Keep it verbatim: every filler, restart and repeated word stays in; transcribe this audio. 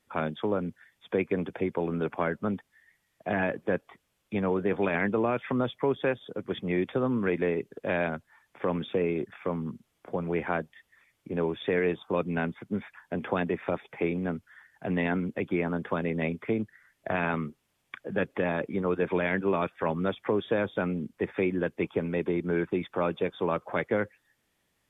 council and speaking to people in the department, uh, that, you know, they've learned a lot from this process. It was new to them, really, uh, from, say, from when we had, you know, serious flooding incidents in twenty fifteen and, and then again in twenty nineteen, um, that, uh, you know, they've learned a lot from this process and they feel that they can maybe move these projects a lot quicker